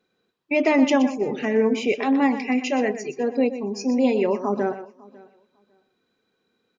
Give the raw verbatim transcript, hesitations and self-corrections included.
约旦政府还容许安曼开设了几个对同性恋友好的